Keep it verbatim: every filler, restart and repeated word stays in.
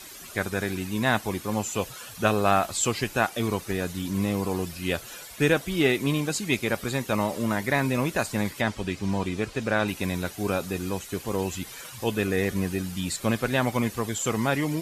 Cardarelli di Napoli, promosso dalla Società Europea di Neurologia. Terapie mini-invasive che rappresentano una grande novità sia nel campo dei tumori vertebrali che nella cura dell'osteoporosi o delle ernie del disco. Ne parliamo con il professor Mario